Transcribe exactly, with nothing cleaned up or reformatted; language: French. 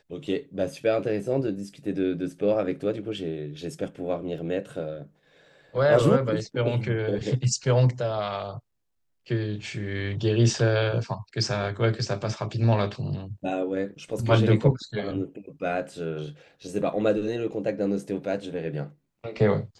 Ok, bah super intéressant de discuter de, de sport avec toi. Du coup, j'ai- j'espère pouvoir m'y remettre euh, Ouais, un ouais, jour. ouais, bah, espérons que, espérons que t'as, que tu guérisses, euh, enfin, que ça, ouais, que ça passe rapidement, là, ton, Bah ouais, je pense ton que mal de j'irai quand cou, même parce voir que, un ostéopathe. Je, je, je sais pas, on m'a donné le contact d'un ostéopathe, je verrai bien. ok, ouais.